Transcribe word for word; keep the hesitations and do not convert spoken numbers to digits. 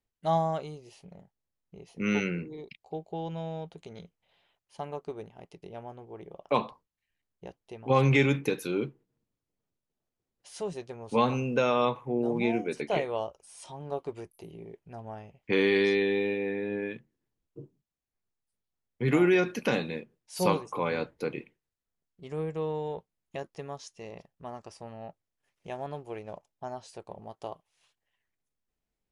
ああ、いいですね。いいですね。僕、うん。高校の時に山岳部に入ってて山登りはちょっあ、とやってました。ワンゲルってやつ？そうですね。でもそのワンダーフ名ォーゲル前自ベだっけ？体は山岳部っていう名前です。へえ。いろいろやってたんやね。サそうッカーやですね。ったり。いろいろやってまして、まあなんかその山登りの話とかをまた